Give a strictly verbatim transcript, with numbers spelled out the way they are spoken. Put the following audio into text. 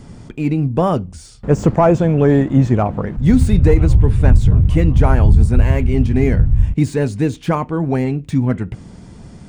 eating bugs. It's surprisingly easy to operate. U C Davis professor Ken Giles is an ag engineer. He says this chopper weighing two hundred